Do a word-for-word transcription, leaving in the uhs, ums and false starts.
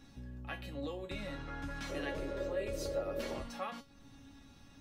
I can load in and I can play stuff on top